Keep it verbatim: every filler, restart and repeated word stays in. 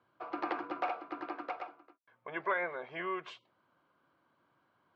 When you're playing a huge